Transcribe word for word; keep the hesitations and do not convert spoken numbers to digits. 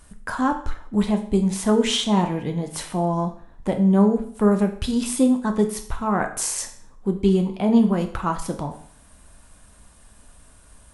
The cup would have been so shattered in its fall that no further piecing of its parts would be in any way possible.